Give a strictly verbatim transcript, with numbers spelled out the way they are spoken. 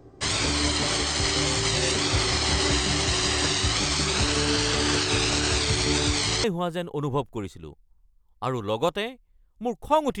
হোৱা যেন অনুভৱ কৰিছিলোঁ আৰু লগতে মোৰ খং উঠি